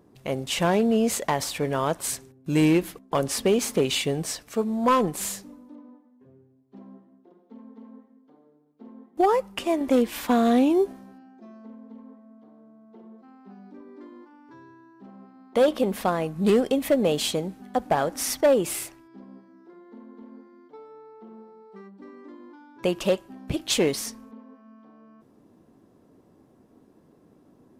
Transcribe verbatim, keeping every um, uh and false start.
and Chinese astronauts live on space stations for months. What can they find? They can find new information about space. They take pictures.